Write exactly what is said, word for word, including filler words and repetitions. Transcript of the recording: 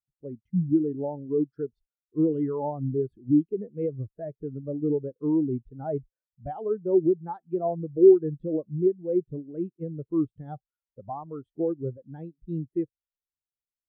played two really long road trips earlier on this week, and it may have affected them a little bit early tonight. Ballard, though, would not get on the board until midway to late in the first half. The Bombers scored with nineteen